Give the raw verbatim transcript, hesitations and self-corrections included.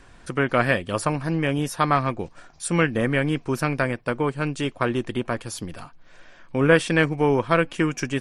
습을 가해 여성 한 명이 사망하고 이십사 명이 부상당했다고 현지 관리들이 밝혔습니다. 올레 시내 후보 후 하르키우 주지